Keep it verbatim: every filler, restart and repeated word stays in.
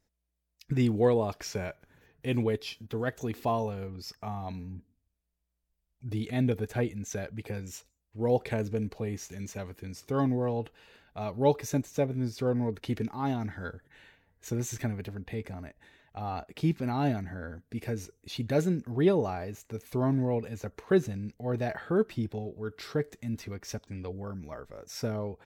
the Warlock set, in which directly follows um, the end of the Titan set, because Rolk has been placed in Savathun's throne world. Uh, Rolk is sent to Savathun's throne world to keep an eye on her. So this is kind of a different take on it. Uh, keep an eye on her because she doesn't realize the throne world is a prison, or that her people were tricked into accepting the worm larva. So